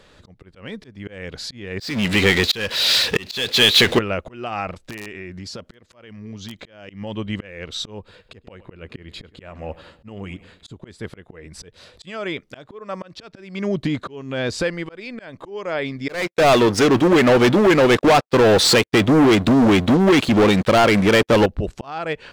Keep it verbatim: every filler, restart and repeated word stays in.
completamente diversi e significa che c'è, c'è, c'è, c'è quella, quell'arte di saper fare musica in modo diverso, che è poi quella che ricerchiamo noi su queste frequenze. Signori, ancora una manciata di minuti con Sammy Varin, ancora in diretta allo zero due nove due nove quattro sette due due due. Chi vuole entrare in diretta lo può fare,